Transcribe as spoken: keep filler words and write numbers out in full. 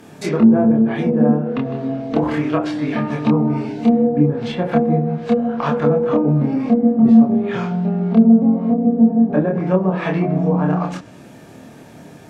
بغداد البعيدة أخفي رأسي عند النوم بمنشفة عطرتها أمي بصدرها الذي ظل حليبه على أطفال